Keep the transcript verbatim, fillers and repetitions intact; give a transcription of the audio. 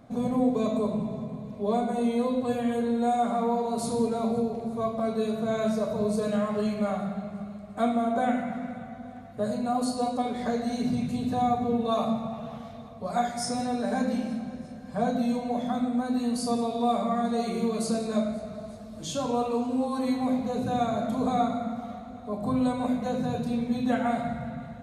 ذنوبكم ومن يطع الله ورسوله فقد فاز فوزا عظيما. أما بعد، فإن أصدق الحديث كتاب الله، وأحسن الهدي هدي محمد صلى الله عليه وسلم، وشر الأمور محدثاتها، وكل محدثة بدعة،